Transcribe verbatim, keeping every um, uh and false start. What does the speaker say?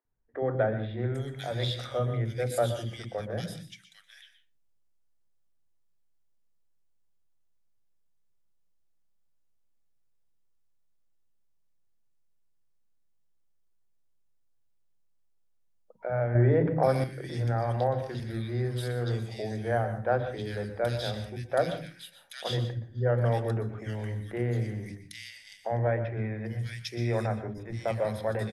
Taux d'Agile avec Scrum, je ne sais pas si tu connais. Euh, oui, on, généralement, on subdivise le projet en tâches et les tâches en sous-tâches. On établit un ordre de priorité et on va utiliser, et on associe ça parfois des